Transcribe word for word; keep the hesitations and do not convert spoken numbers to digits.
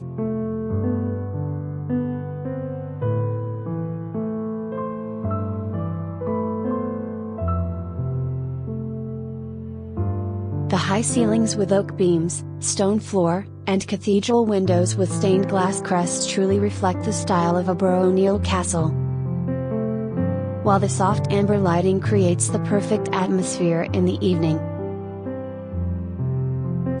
The high ceilings with oak beams, stone floor, and cathedral windows with stained glass crests truly reflect the style of a baronial castle. While the soft amber lighting creates the perfect atmosphere in the evening.